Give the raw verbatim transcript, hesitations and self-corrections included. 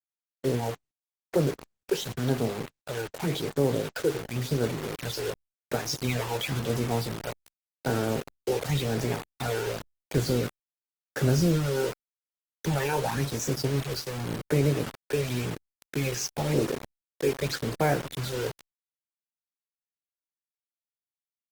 我不能不喜欢那种呃快节奏的特种兵式的旅游，就是短时间然后去很多地方什么的，呃，我不太喜欢这样，呃，就是可能是东南亚玩了几次之后，就是被那个被被骚扰的，被被宠坏了，就是